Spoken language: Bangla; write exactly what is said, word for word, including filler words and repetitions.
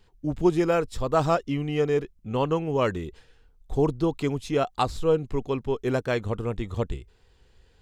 উপজেলার ছদাহা ইউনিয়নের নয় নং ওয়ার্ডে খোর্দ কেঁওচিয়া আশ্রয়ন প্রকল্প এলাকায় ঘটনাটি ঘটে